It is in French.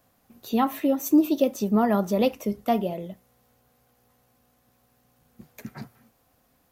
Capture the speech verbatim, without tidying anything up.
qui influencent significativement leur dialecte tagale.